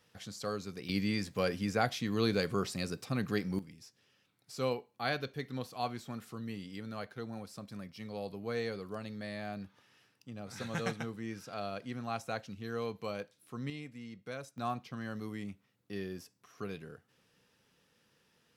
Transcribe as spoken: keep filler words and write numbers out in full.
action stars of the eighties, but he's actually really diverse and he has a ton of great movies. So I had to pick the most obvious one for me, even though I could have went with something like Jingle All the Way or The Running Man, you know, some of those movies, uh, even Last Action Hero. But for me, the best non-Terminator movie is Predator.